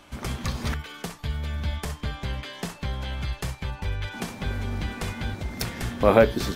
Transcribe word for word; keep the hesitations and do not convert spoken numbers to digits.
Well, I hope this has